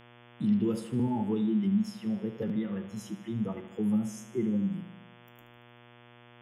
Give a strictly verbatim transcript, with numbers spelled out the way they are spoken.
Il doit souvent envoyer des missions rétablir la discipline dans les provinces éloignées.